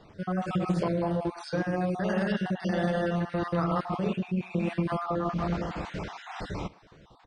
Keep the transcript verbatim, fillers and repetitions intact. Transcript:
فوزا عظيما